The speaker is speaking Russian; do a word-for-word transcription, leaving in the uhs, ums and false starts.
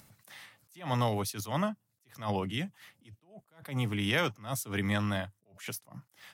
Тема нового сезона — технологии и то, как они влияют на современное общество.